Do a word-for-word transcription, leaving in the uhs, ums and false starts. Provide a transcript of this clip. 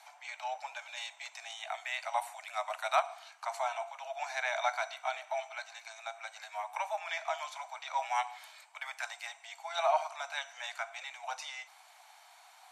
bi do kun da mine bitini ambe ala fudi nga barkada ka fa na ko do ko here ala ka di ani on bla jile ga na bla jile ma ko fo mune anyo soro ko di o ma o de talige bi ko yala o hakna tay me ka benini wati